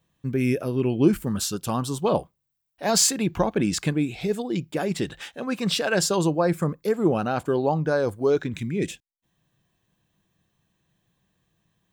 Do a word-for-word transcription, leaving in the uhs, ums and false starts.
and be a little aloof from us at times as well. Our city properties can be heavily gated, and we can shut ourselves away from everyone after a long day of work and commute.